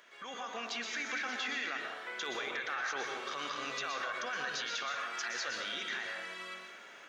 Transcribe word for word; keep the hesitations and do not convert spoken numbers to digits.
芦花公鸡飞不上去了，就围着大树哼哼叫着转了几圈才算离开。